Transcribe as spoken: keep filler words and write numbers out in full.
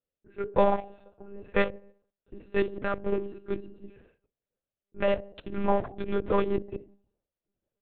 Je pense, en effet, qu'il s'agit d'un bon dispositif, mais qu'il manque de notoriété.